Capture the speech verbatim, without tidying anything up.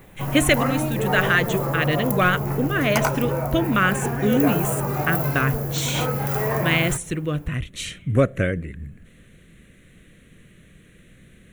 Recebo no estúdio da Rádio Araranguá o maestro Tomás Luiz Abate. Maestro, boa tarde. Boa tarde.